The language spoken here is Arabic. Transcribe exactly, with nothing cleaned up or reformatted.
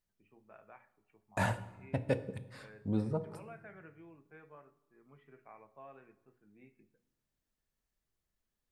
تشوف بقى بحث، تشوف معرفش ايه. آه، ت- ت- بالظبط. والله تعمل ريفيو البيبر، مشرف على طالب يتصل بيك.